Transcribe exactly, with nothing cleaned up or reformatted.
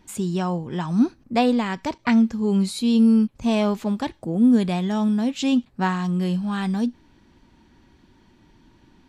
xì dầu, lỏng. Đây là cách ăn thường xuyên theo phong cách của người Đài Loan nói riêng và người Hoa nói